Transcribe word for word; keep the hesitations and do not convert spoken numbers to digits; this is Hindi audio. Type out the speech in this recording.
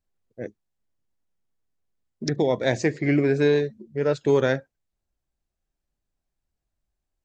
देखो अब ऐसे फील्ड में जैसे मेरा स्टोर है।